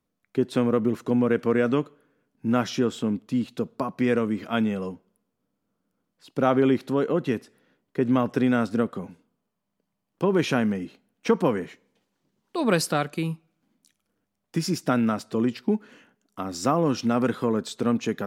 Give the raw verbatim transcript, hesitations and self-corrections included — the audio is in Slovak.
Keď som robil v komore poriadok, našiel som týchto papierových anielov. Spravil ich tvoj otec, keď mal trinásť rokov. Povešajme ich. Čo povieš? Dobre, Starky. Ty si staň na stoličku a založ na vrcholec stromčeka